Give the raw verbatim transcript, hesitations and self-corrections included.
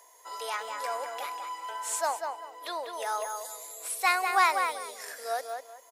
良有感，宋陆游。三万里河